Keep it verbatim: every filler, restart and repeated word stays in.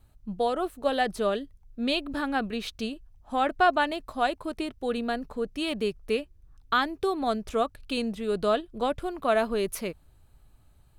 বরফ গলা জল, মেঘভাঙা বৃষ্টি, হড়পা বাণে ক্ষয়ক্ষতির পরিমাণ খতিয়ে দেখতে আন্তঃমন্ত্রক কেন্দ্রীয় দল গঠন করা হয়েছে।